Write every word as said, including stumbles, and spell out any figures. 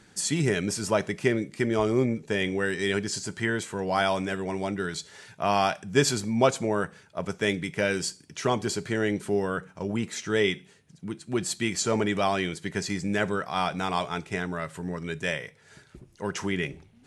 see him. This is like the Kim Kim Jong-un thing where, you know, he just disappears for a while and everyone wonders. Uh, this is much more of a thing because Trump disappearing for a week straight would, would speak so many volumes because he's never uh, not on camera for more than a day or tweeting.